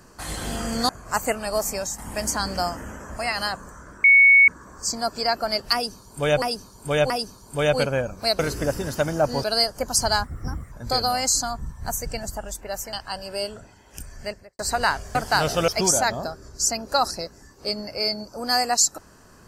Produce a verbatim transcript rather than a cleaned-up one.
No hacer negocios pensando, voy a ganar, sino que irá con el ay, voy a, ay, voy a, ay, voy a uy, perder. Voy a respiraciones también la puedo perder. ¿Qué pasará? ¿No? Todo eso hace que nuestra respiración a nivel del plexo solar, cortado, no solo altura, exacto, ¿no? Se encoge en, en una de las